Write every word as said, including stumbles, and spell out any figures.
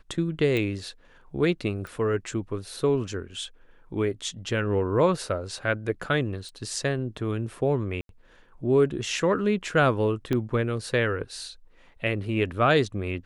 two days waiting for a troop of soldiers, which General Rosas had the kindness to send to inform me would shortly travel to Buenos Aires, and he advised me